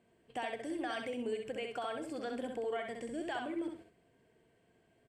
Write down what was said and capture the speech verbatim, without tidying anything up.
தடுத்து நாட்டை மீட்பதற்கான சுதந்திர போராட்டத்துக்கு தமிழ்